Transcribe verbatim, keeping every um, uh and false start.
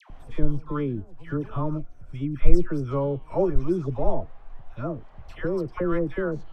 Turn three. Here come the Pacers, though. Oh, they lose the ball. No. Careless play right there.